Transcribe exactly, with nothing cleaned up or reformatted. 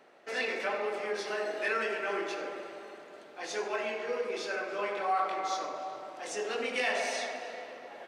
I think a couple of years later, they don't even know each other. I said, what are you doing? He said, I'm going to Arkansas. I said, let me guess.